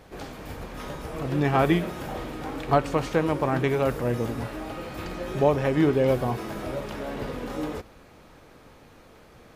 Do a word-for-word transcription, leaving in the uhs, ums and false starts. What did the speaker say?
अब निहारी आज first time मैं पराठे के साथ ट्राई करूँगा, बहुत हैवी हो जाएगा काम।